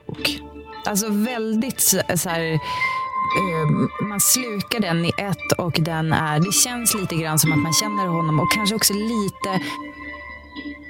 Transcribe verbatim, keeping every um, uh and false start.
Alltså väldigt så här, man slukar den i ett och den är, det känns lite grann som att man känner honom och kanske också lite